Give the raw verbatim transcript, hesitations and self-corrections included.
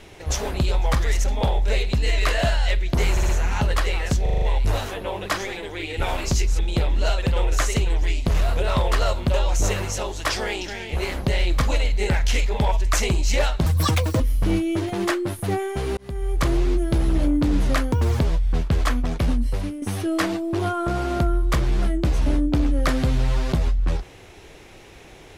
twenty on my wrist, come on baby, live it up. Every day's is a holiday, that's when I'm puffin' on the greenery. And all these chicks of me I'm loving on the scenery. But I don't love them though, I sell these hoes a dream. And if they ain't with it, then I kick them off the teams, yep.